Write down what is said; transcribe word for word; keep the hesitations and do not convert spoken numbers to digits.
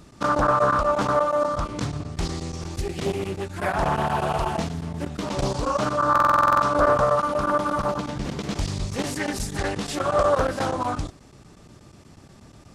To hear the cry, the call. This is the choice I want.